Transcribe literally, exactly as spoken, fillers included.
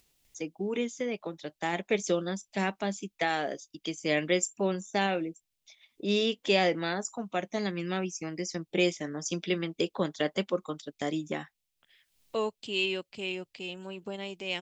Asegúrese de contratar personas capacitadas y que sean responsables y que además compartan la misma visión de su empresa, no simplemente contrate por contratar y ya. Ok, ok, ok, muy buena idea.